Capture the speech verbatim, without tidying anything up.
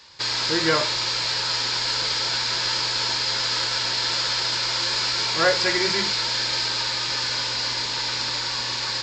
There you go. All right, take it easy.